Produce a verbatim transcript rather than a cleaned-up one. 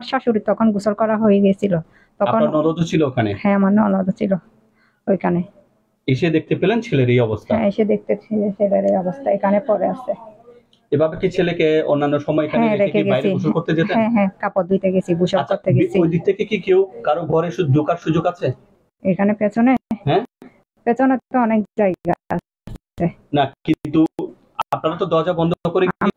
শাশুড়ি তখন গোসল করা হয়ে গেছিল, তখন ননদ ছিল ওখানে। হ্যাঁ আমার ননদ ছিল ওইখানে। এসে দেখতে পেলেন ছেলের এই অবস্থা? হ্যাঁ এসে দেখতে ছেলের এই অবস্থা এখানে পড়ে আছে। এভাবে কি ছেলেকে অন্যান্য সময় এখানে রেখে কি বাইরে গোসল করতে যেতেন? হ্যাঁ হ্যাঁ কাপড় ধুইতে গেছি, গোসল করতে গেছি। ওই দিক থেকে কি কেউ কারো ঘরে ঢোকার সুযোগ আছে এখানে পেছনে? হ্যাঁ পেছনে তো অনেক জায়গা আছে না, কিন্তু আপনারা তো দরজা বন্ধ করে